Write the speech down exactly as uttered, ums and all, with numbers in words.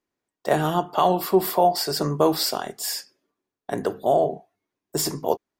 There are powerful forces on both sides, and the war is important.